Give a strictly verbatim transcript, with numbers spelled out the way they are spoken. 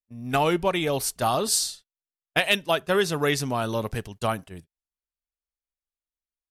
nobody else does. And, and like, there is a reason why a lot of people don't do this.